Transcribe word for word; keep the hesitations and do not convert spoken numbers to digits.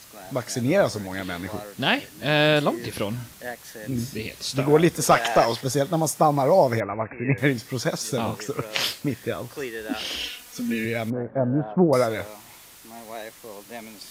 vaccinera så många människor. Nej, eh, långt ifrån. Mm. Det är helt stört. Det går lite sakta, och speciellt när man stannar av hela vaccineringsprocessen ja. också, mitt i allt. Så blir det ännu, ännu svårare.